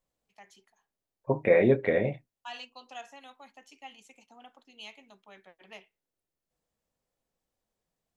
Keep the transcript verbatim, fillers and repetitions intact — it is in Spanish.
esta chica. Ok, ok. Al encontrarse de nuevo con esta chica, él dice que esta es una oportunidad que no puede perder.